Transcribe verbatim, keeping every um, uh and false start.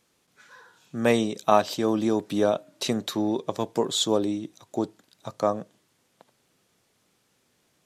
Mei aa hlio liopi ah thingṭhu a va porh sual i a kut a kangh.